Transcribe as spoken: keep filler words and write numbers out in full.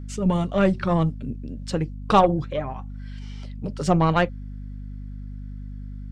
samaan aikaan se oli kauheaa, mutta samaan aikaan